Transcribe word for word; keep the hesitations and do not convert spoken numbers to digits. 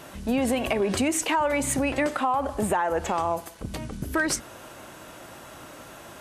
using a reduced calorie sweetener called xylitol. First,